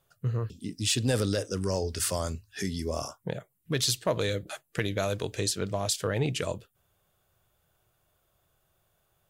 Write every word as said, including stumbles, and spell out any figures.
Mm-hmm. You, you should never let the role define who you are. Yeah, which is probably a, a pretty valuable piece of advice for any job.